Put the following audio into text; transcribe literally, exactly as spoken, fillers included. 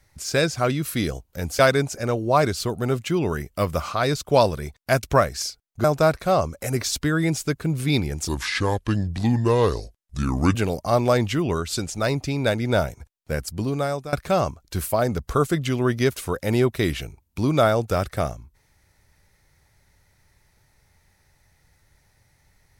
Says how you feel, and guidance and a wide assortment of jewelry of the highest quality at the price. Blue Nile dot com and experience the convenience of shopping Blue Nile, the original online jeweler since nineteen ninety-nine. That's Blue Nile dot com to find the perfect jewelry gift for any occasion. Blue Nile dot com.